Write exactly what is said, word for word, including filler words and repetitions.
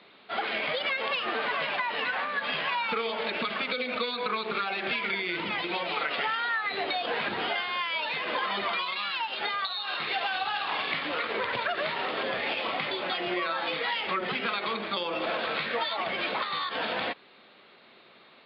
È partito l'incontro tra le Tigri di Montrachet colpita la console.